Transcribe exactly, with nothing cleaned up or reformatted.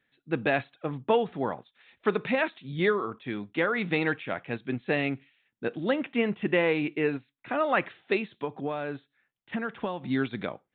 the best of both worlds. For the past year or two, Gary Vaynerchuk has been saying that LinkedIn today is kind of like Facebook was ten or twelve years ago.